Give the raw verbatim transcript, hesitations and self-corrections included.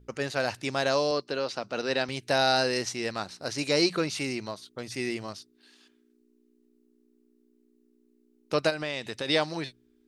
propenso a lastimar a otros, a perder amistades y demás. Así que ahí coincidimos, coincidimos. Totalmente, estaría muy